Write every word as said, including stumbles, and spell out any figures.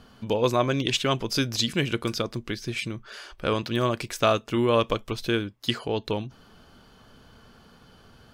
bylo oznámený, ještě mám pocit dřív, než dokonce na tom PlayStationu. Protože on to měl na Kickstarteru, ale pak prostě ticho o tom.